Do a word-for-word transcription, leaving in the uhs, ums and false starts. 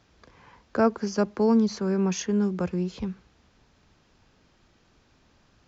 как заполнить свою машину в барвихе